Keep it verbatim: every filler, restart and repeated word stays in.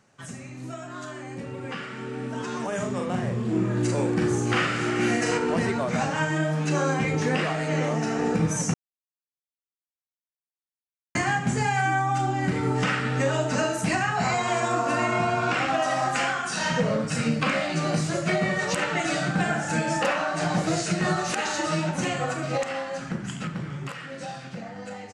我有個 like， 哦，我知講得。